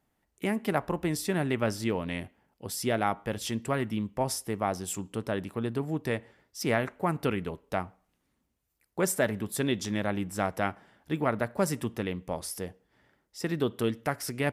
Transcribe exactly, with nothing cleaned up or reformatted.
E anche la propensione all'evasione, ossia la percentuale di imposte evase sul totale di quelle dovute, si è alquanto ridotta. Questa riduzione generalizzata riguarda quasi tutte le imposte. Si è ridotto il tax gap